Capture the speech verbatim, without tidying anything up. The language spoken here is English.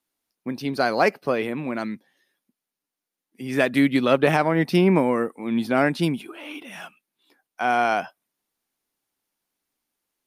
when teams I like play him, when I'm he's that dude you love to have on your team, or when he's not on your team, you hate him. Uh,